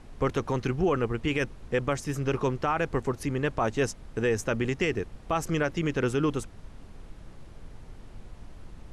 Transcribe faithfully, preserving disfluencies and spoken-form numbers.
për të kontribuar në përpjekjet e bashkësisë ndërkombëtare për forcimin e paqes dhe stabilitetit. Pas miratimit të rezolutës